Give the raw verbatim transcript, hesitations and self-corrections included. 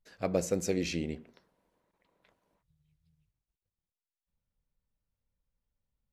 abbastanza vicini.